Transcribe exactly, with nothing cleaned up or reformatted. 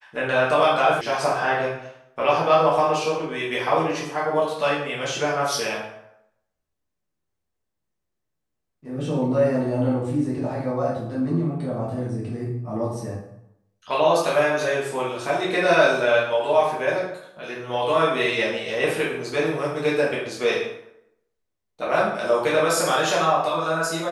لان طبعا انت عارف مش احسن حاجه. فالواحد بعد ما خلص شغل بي- بيحاول يشوف حاجه بارت تايم يمشي بيها نفسه يعني. يا باشا والله يعني انا لو في زي كده حاجه وقعت قدام مني ممكن ابعتها لك زي كده ايه على الواتس يعني. خلاص تمام زي الفل. خلي كده ال- الموضوع في بالك، لان الموضوع بي يعني هيفرق بالنسبه لي، مهم جدا بالنسبه لي. تمام لو كده، بس معلش انا هضطر ان انا اسيبك.